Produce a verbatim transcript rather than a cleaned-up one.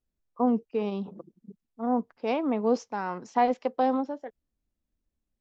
Ok, ok, me gusta. ¿Sabes qué podemos hacer?